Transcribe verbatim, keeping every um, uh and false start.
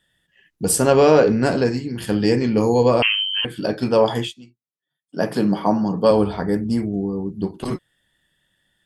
بس انا بقى النقلة دي مخلياني اللي هو بقى عارف الاكل ده وحشني، الاكل المحمر بقى والحاجات دي و- والدكتور